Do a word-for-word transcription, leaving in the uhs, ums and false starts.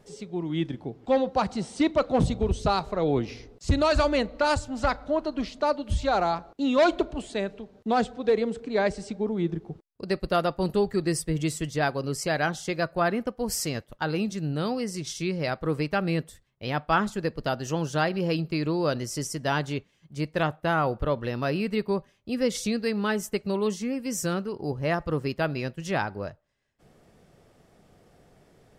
seguro hídrico, como participa com o seguro safra hoje. Se nós aumentássemos a conta do estado do Ceará em oito por cento, nós poderíamos criar esse seguro hídrico. O deputado apontou que o desperdício de água no Ceará chega a quarenta por cento, além de não existir reaproveitamento. Em a parte, o deputado João Jaime reiterou a necessidade de tratar o problema hídrico, investindo em mais tecnologia e visando o reaproveitamento de água.